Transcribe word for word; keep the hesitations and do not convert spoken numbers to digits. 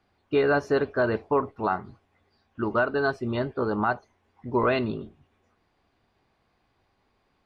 Queda cerca de Portland, lugar de nacimiento de Matt Groening.